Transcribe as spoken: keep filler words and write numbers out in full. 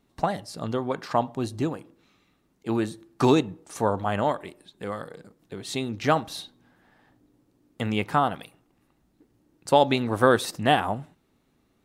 plans, under what Trump was doing. It was good for minorities. They were they were seeing jumps in the economy. It's all being reversed now.